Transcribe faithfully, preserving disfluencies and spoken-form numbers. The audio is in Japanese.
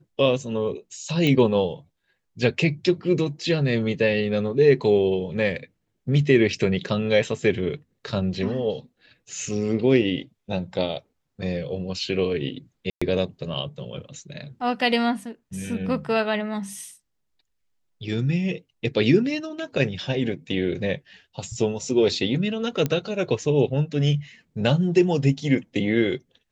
は、その、最後の、じゃあ結局どっちやねんみたいなので、こうね、見てる人に考えさせる感じはい。も、すごい、なんか、ね、面白い映画だったなと思いますね。わかります。うすっごくん。わかります。夢、やっぱ夢の中に入るっていうね、発想もすごいし、夢の中だからこそ、本当に何でもできるっていう、